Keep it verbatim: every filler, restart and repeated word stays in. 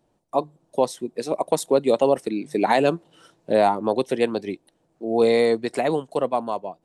اقوى سو... اقوى سكواد يعتبر في ال- في العالم، آه، موجود في ريال مدريد، وبتلعبهم كرة بقى مع بعض.